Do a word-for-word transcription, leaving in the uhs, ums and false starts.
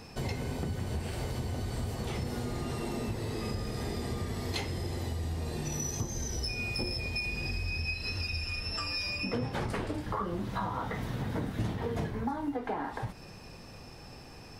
This is Queen's Park. Please mind the gap.